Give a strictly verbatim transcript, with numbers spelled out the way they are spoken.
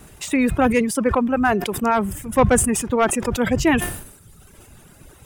i sprawieniu sobie komplementów. No a w, w obecnej sytuacji to trochę ciężko.